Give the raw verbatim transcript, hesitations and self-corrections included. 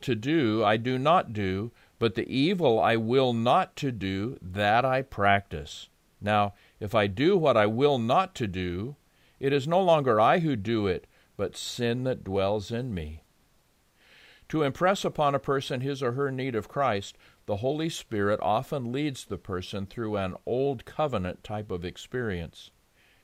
to do I do not do, but the evil I will not to do, that I practice. Now, if I do what I will not to do, it is no longer I who do it, but sin that dwells in me. To impress upon a person his or her need of Christ, the Holy Spirit often leads the person through an old covenant type of experience.